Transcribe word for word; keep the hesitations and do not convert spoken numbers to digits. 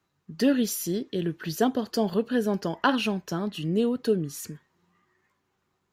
De Ricci est le plus important représentant argentin du néo-thomisme.